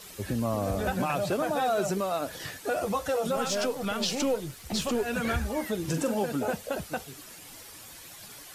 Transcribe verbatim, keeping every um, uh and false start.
ولكن ما ما عرفتش انا ما زعما باقي راه شفتو ما شفتو شفتو انا مع مغفل انت مغفل